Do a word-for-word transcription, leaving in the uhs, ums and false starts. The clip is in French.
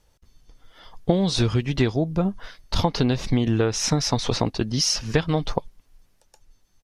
onze rue du Déroube, trente-neuf mille cinq cent soixante-dix Vernantois